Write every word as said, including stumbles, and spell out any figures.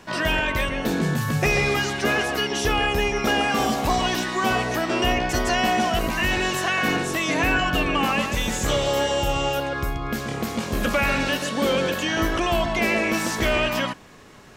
Dragon. He was dressed in shining mail, polished bright from neck to tail, and in his hands he held a mighty sword. The bandits were the Duke, Lorcan, the scourge of